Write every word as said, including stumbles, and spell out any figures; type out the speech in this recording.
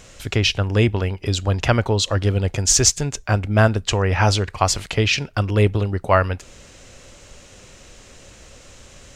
classification and labeling is when chemicals are given a consistent and mandatory hazard classification and labeling requirement.